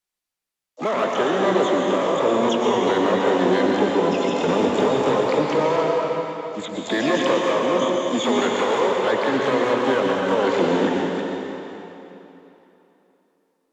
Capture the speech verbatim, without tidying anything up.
No, aquí hay unos resultados, hay unos problemas evidentes con el sistema electoral, pero hay que entrar a discutirlos, tratarlos y sobre todo hay que entrar rápidamente a decidir